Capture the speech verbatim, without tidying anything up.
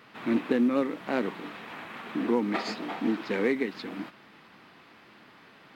un tenor árbol, Gómez, mi chaveguecho.